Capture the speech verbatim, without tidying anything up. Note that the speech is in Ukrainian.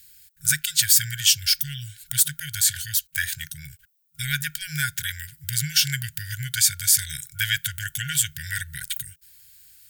Закінчив семирічну школу, поступив до сільхозтехнікуму, але диплом не отримав, бо змушений був повернутися до села, де від туберкульозу помер батько.